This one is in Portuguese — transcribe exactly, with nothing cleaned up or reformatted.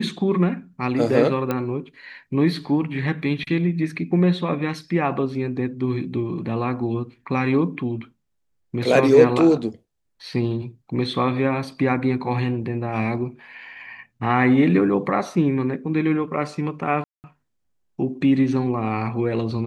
escuro, né? Ali dez Aham. horas da noite, no escuro, de repente ele disse que começou a ver as piabazinhas dentro do, do- da lagoa, clareou tudo. Começou a ver a Clareou la... tudo. Sim, começou a ver as piabinhas correndo dentro da água. Aí ele olhou pra cima, né? Quando ele olhou pra cima, tava o pirizão lá, a arruelazona